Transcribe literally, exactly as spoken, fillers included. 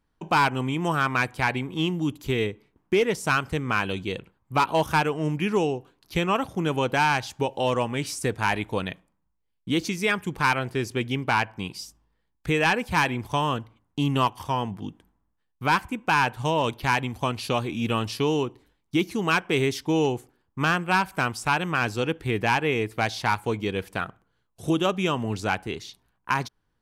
برنامه محمد کریم این بود که بره سمت ملایر و آخر عمری رو کنار خانواده‌اش با آرامش سپری کنه. یه چیزی هم تو پرانتز بگیم بد نیست. پدر کریم خان ایناق خان بود. وقتی بعدها کریم خان شاه ایران شد، یکی اومد بهش گفت من رفتم سر مزار پدرت و شفا گرفتم. خدا بیامرزتش. عجب